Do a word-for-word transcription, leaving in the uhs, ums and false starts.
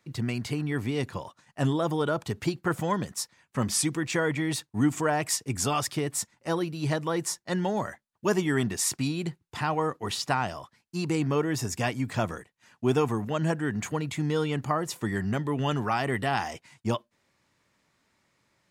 to maintain your vehicle and level it up to peak performance. From superchargers, roof racks, exhaust kits, L E D headlights, and more. Whether you're into speed, power, or style, eBay Motors has got you covered. With over one hundred twenty-two million parts for your number one ride or die, you'll...